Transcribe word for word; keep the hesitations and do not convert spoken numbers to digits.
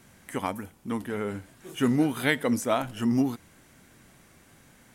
curable. Donc euh, je mourrais comme ça, je mourrais.